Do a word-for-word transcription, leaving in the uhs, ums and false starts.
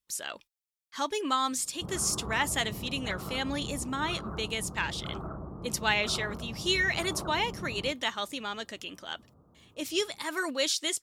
So, helping moms take the stress out of feeding their family is my biggest passion. It's why I share with you here, and it's why I created the Healthy Mama Cooking Club. If you've ever wished this